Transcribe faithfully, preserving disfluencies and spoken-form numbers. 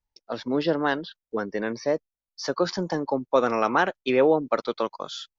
Els meus germans, quan tenen set, s'acosten tant com poden a la mar i beuen per tot el cos.